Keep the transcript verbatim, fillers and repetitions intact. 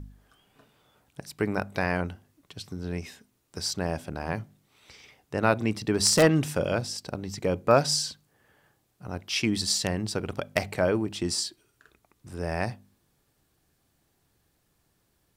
Let's bring that down just underneath the snare for now. Then I'd need to do a send first. I'd need to go bus, and I'd choose a send. So I'm going to put echo, which is there.